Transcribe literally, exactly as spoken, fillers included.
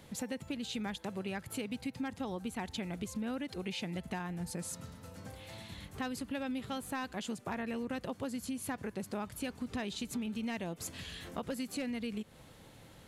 სადაც თბილისში მასშტაბური აქციები თვითმმართველობის არჩევნების მეორე ტურის შემდეგ დაანონსეს. თავისუფლება მიხეილ სააკაშვილს პარალელურად ოპოზიციის საპროტესტო აქცია ქუთაისშიც მიმდინარეობს. ოპოზიციონერი